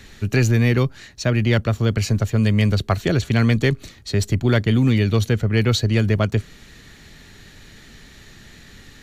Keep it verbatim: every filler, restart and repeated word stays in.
El tres de enero se abriría el plazo de presentación de enmiendas parciales. Finalmente, se estipula que el uno y el dos de febrero sería el debate